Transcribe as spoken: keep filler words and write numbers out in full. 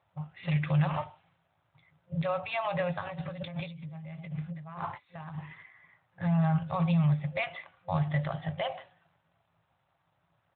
izračunamo. Dobijamo da je osamnaest puta četiri sedamdeset dva sa, ovdje imamo sa pet, ostaje to sa pet.